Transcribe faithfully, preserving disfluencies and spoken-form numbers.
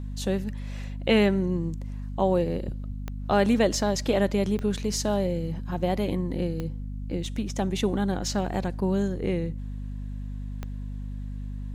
surfe. Øhm, og, øh, og alligevel så sker der det, at lige pludselig så øh, har hverdagen øh, øh, spist ambitionerne, og så er der gået øh,